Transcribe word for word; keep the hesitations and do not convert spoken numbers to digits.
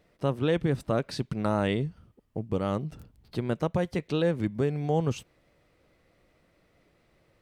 Τα βλέπει αυτά, ξυπνάει ο Μπραντ και μετά πάει και κλέβει, μπαίνει μόνος του.